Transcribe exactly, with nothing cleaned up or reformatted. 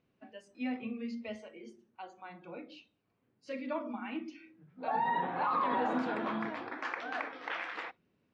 dass Ihr Englisch besser ist als mein Deutsch. So if you don't mind, uh, I'll give this a